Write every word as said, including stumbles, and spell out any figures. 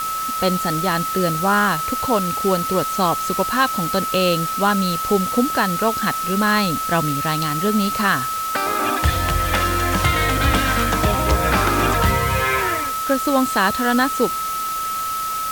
เป็นสัญญาณเตือนว่าทุกคนควรตรวจสอบสุขภาพของตนเองว่ามีภูมิคุ้มกันโรคหัดหรือไม่เรามีรายงานเรื่องนี้ค่ะกระทรวงสาธารณสุข